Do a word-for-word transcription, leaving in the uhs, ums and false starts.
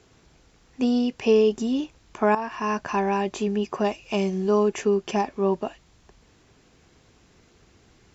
Lee Peh Gee Prabhakara Jimmy Quek and Loh Choo Kiat Robert